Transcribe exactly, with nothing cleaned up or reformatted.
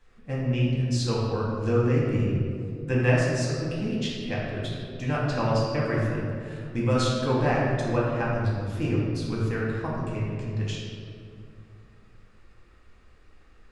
And meat and silver, though they be the nests of the caged captives, do not tell us everything. We must go back to what happens in the fields with their complicated condition.